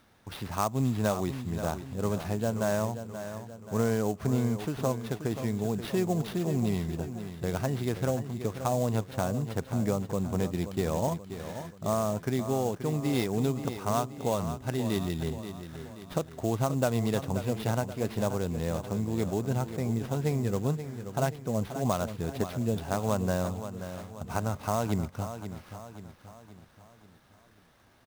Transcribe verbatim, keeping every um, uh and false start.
혹시 사 분 지나고 있습니다. 여러분 잘 잤나요? 오늘 오프닝 출석 체크의 주인공은 칠공칠공 님입니다. 저희가 한식의 새로운 품격 사홍원 협찬 제품 교환권 보내드릴게요. 아, 그리고 쫑디 오늘부터 방학권 팔일일일일 첫 고삼담임이라 정신없이 한 학기가 지나버렸네요. 전국의 모든 학생 및 선생님 여러분 한 학기 동안 수고 많았어요. 재충전 잘하고 왔나요? 방학, 방학입니까?